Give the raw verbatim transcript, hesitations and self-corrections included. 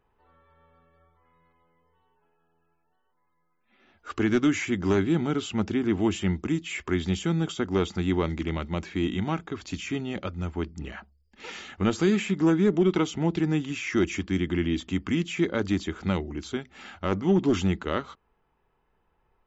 В предыдущей главе мы рассмотрели восемь притч, произнесенных согласно Евангелиям от Матфея и Марка в течение одного дня. В настоящей главе будут рассмотрены еще четыре галилейские притчи о детях на улице, о двух должниках,